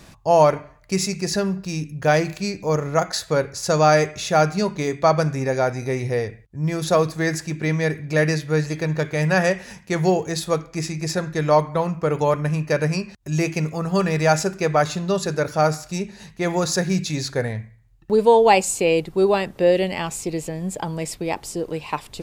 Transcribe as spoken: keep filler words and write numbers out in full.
और किसी किस्म की गायकी और रक्स पर सवाए शादियों के पाबंदी लगा दी गई है। न्यू साउथ वेल्स की प्रीमियर ग्लैडिस बर्जलिकन का कहना है कि वो इस वक्त किसी किस्म के लॉकडाउन पर गौर नहीं कर रही, लेकिन उन्होंने रियासत के बाशिंदों से दरख्वास्त की कि वो सही चीज़ करें। We've always said we won't burden our citizens unless we absolutely have to.